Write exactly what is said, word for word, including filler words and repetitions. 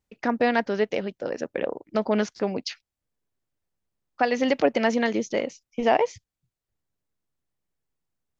campeonatos de tejo y todo eso, pero no conozco mucho. ¿Cuál es el deporte nacional de ustedes? ¿Sí sabes?